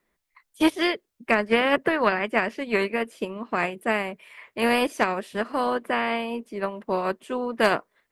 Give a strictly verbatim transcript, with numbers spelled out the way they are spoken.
其实感觉对我来讲是有一个情怀在，因为小时候在吉隆坡住的，